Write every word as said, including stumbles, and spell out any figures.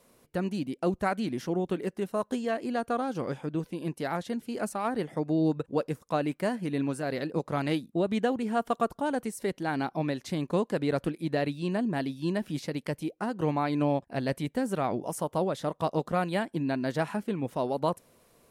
تمديد أو تعديل شروط الاتفاقية إلى تراجع حدوث انتعاش في أسعار الحبوب وإثقال كاهل المزارع الأوكراني. وبدورها فقد قالت سفيتلانا أوميلتشينكو كبيرة الإداريين الماليين في شركة أغروماينو التي تزرع وسط وشرق أوكرانيا إن النجاح في المفاوضات